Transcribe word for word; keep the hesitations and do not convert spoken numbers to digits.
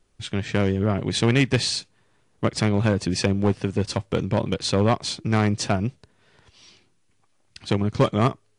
just going to show you. Right, so we need this rectangle here to be the same width of the top bit and the bottom bit, so that's nine ten. So I'm going to click that,